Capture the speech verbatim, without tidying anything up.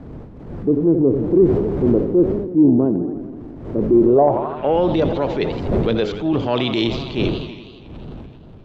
Business was brisk in the first few months, but they lost all their profits when the school holidays came.